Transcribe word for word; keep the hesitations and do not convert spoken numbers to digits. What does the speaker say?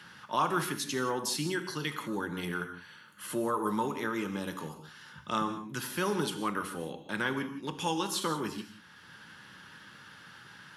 Audra Fitzgerald, Senior Clinic Coordinator for Remote Area Medical. Um, the film is wonderful, and I would, Paul, let's start with you.